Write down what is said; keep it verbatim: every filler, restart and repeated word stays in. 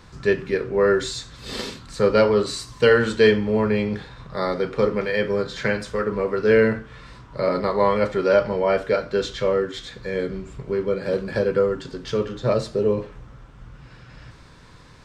did get worse. So that was Thursday morning. Uh, they put him in an ambulance, transferred him over there. Uh, not long after that, my wife got discharged, and we went ahead and headed over to the Children's Hospital.